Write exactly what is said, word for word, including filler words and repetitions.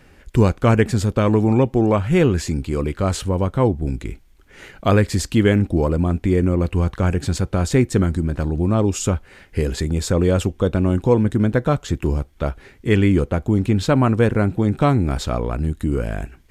tuhatkahdeksansataaluvun lopulla Helsinki oli kasvava kaupunki. Aleksis Kiven kuoleman tienoilla tuhatkahdeksansataaseitsemänkymmentäluvun alussa Helsingissä oli asukkaita noin kolmekymmentäkaksituhatta, eli jotakuinkin saman verran kuin Kangasalla nykyään.